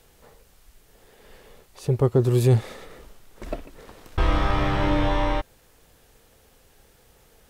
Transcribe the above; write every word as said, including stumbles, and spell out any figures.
Всем пока, друзья.